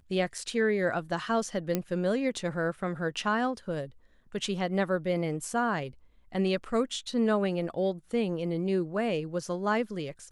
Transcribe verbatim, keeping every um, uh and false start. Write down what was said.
The exterior of the house had been familiar to her from her childhood, but she had never been inside, and the approach to knowing an old thing in a new way was a lively experience.